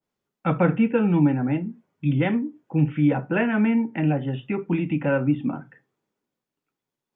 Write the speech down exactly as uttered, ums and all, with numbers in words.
A partir del nomenament, Guillem confià plenament en la gestió política de Bismarck.